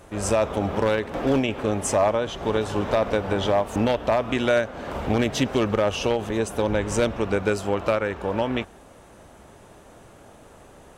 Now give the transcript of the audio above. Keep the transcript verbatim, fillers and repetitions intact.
Realizat un proiect unic în țară și cu rezultate deja notabile. Municipiul Brașov este un exemplu de dezvoltare economică.